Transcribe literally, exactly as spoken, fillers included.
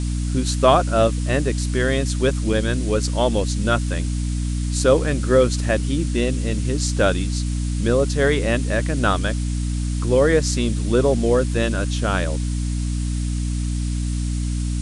whose thought of and experience with women was almost nothing. So engrossed had he been in his studies, military and economic, Gloria seemed little more than a child.